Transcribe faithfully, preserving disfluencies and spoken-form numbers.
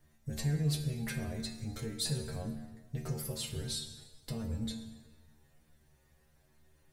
Materials being tried include silicon, nickel phosphorus, diamond,